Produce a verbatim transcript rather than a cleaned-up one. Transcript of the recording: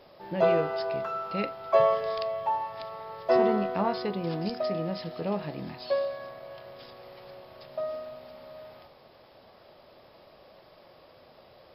糊をつけて、それに合わせるように次の桜を貼ります。